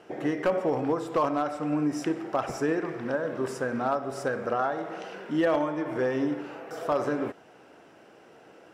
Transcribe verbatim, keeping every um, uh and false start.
Que Campo Formoso tornasse um município parceiro, né, do Senado, do SEBRAE, e é onde vem fazendo